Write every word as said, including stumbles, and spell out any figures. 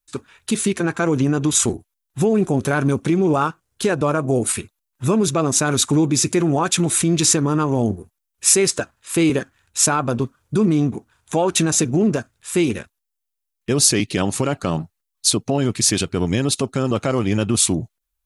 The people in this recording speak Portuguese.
que fica na Carolina do Sul. Vou encontrar meu primo lá, que adora golfe. Vamos balançar os clubes e ter um ótimo fim de semana longo. Sexta-feira, sábado, domingo. Volte na segunda-feira. Eu sei que é um furacão. Suponho que seja pelo menos tocando a Carolina do Sul.